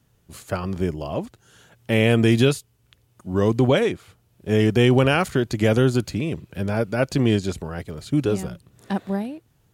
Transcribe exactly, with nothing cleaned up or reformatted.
found that they loved, and they just rode the wave. They, they went after it together as a team, and that, that to me is just miraculous. Who does yeah. that? Uh, right?